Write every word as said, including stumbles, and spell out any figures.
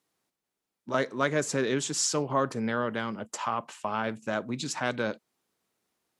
Like like I said, it was just so hard to narrow down a top five that we just had to